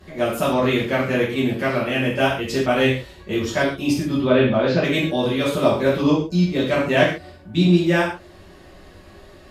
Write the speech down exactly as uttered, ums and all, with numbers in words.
Galtzagorri elkartearekin elkarlanean eta Etxepare Euskal Institutuaren babesarekin Odriozola aukeratu du I B I elkarteak bi mila